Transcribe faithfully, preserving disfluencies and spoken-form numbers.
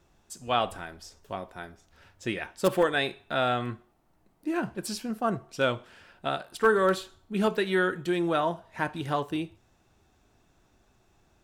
It's wild times. Wild times. So yeah. So Fortnite, um, yeah, it's just been fun. So, uh, Storygoers, we hope that you're doing well, happy, healthy.